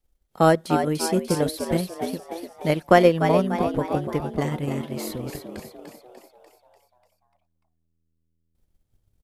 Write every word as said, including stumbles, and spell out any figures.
Oggi voi siete lo specchio nel quale il mondo può contemplare il risorgere.